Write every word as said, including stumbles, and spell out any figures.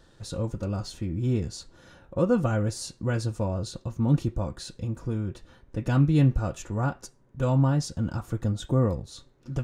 over the last few years. Other virus reservoirs of monkeypox include the Gambian pouched rat, dormice, and African squirrels. The